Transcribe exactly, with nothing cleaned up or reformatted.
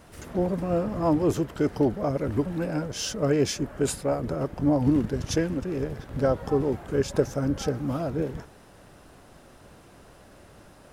Urmă am văzut că coboară lumea și a ieșit pe stradă acum unu decembrie, de acolo pe Ștefan cel Mare.